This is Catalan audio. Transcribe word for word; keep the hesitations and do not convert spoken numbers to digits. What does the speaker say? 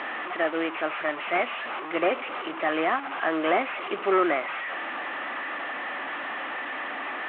traduïts al francès, grec, italià, anglès i polonès.